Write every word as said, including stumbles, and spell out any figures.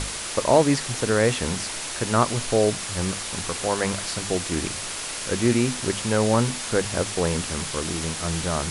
But all these considerations could not withhold him from performing a simple duty, a duty which no one could have blamed him for leaving undone.